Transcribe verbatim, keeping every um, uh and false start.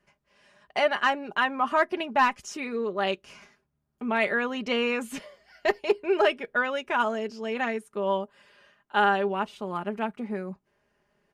and I'm I'm hearkening back to like my early days in like early college, late high school. Uh, I watched a lot of Doctor Who.